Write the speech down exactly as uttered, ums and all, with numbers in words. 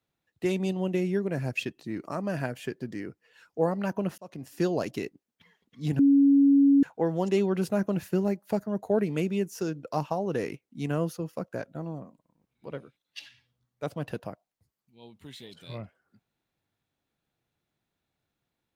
Damien, one day you're going to have shit to do. I'm going to have shit to do. Or I'm not going to fucking feel like it. You know? Or one day we're just not going to feel like fucking recording. Maybe it's a, a holiday, you know? So fuck that. No, no, no. Whatever. That's my TED Talk. Well, we appreciate that.